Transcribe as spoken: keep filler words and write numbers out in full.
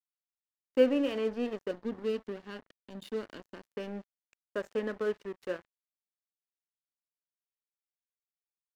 Saving energy is a good way to help ensure a sustain, sustainable future.